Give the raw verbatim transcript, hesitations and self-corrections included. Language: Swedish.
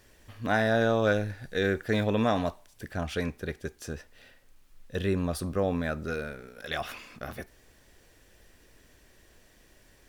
Nej, jag, jag, jag kan ju hålla med om att det kanske inte riktigt rimmar så bra med, eller ja, jag vet.